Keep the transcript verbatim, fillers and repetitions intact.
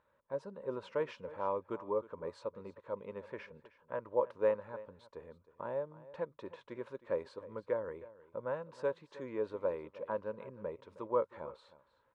As an illustration of how a good worker may suddenly become inefficient, and what then happens to him, I am tempted to give the case of McGarry, a man thirty-two years of age and an inmate of the workhouse.